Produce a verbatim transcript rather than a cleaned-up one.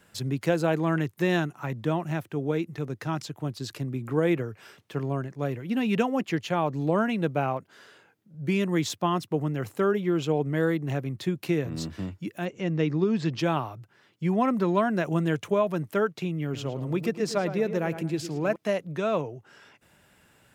And because I learn it then, I don't have to wait until the consequences can be greater to learn it later. You know, you don't want your child learning about being responsible when they're thirty years old, married, and having two kids, mm-hmm. and they lose a job. You want them to learn that when they're twelve and thirteen years, years old. old. And we, we get, get this idea, idea that, that I can just let that go.